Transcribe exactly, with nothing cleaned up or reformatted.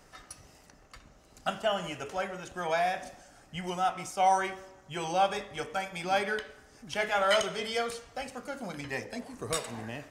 I'm telling you, the flavor this grill adds, you will not be sorry. You'll love it. You'll thank me later. Check out our other videos. Thanks for cooking with me, Dave. Thank you for helping me, man.